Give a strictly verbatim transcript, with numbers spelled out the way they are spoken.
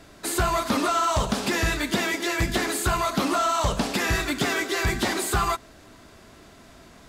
Some rock and roll, give me, give me, give me, give me some rock and roll. Give me, give me, give me, give me some rock.